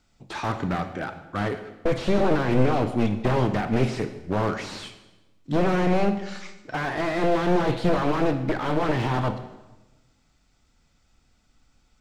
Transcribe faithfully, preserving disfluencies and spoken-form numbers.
Talk about that, right? But you and I know if we don't, that makes it worse. You know what I mean? Uh, and I'm like you, I want to I want to have a